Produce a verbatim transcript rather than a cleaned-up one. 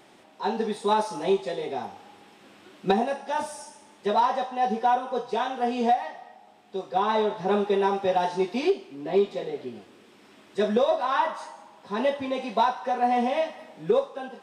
अंधविश्वास नहीं चलेगा। मेहनतकश जब आज अपने अधिकारों को जान रही है तो गाय और धर्म के नाम पे राजनीति नहीं चलेगी। जब लोग आज खाने पीने की बात कर रहे हैं, लोकतंत्र